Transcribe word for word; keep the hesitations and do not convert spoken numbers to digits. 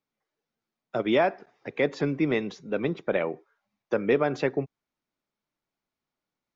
Aviat, aquests sentiments de menyspreu també van ser compartits.